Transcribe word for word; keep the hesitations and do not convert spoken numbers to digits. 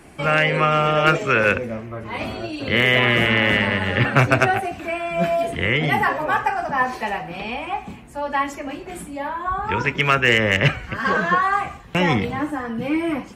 ございます。えー。新庄関です。皆さん困ったことがあったらね、相談してもいいですよ。定石まで。はい。じゃあ皆さんね。